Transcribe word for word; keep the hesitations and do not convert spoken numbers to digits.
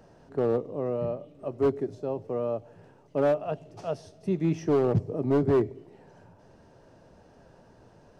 Or, or a, a book itself, or a, or a, a, a T V show or a movie.